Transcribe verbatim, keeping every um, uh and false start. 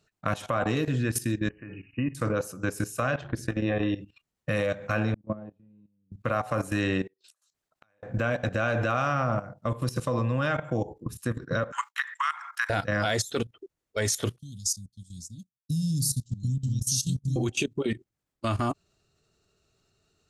as paredes desse, desse edifício, dessa, desse site, que seria aí é, a linguagem para fazer da, da, da, é o que você falou, não é a cor. Você, é, tá, é, a estrutura, a estrutura, assim, tu diz, né? Isso, onde você tipo, o tipo, aham.